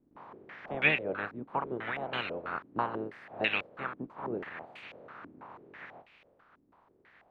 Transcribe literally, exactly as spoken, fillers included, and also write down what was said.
Iberia de forma muy análoga al de los tiempos modernos.